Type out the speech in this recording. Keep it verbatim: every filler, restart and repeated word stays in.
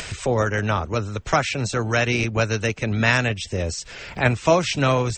for it or not, whether the Prussians are ready, whether they can manage this. And Foch knows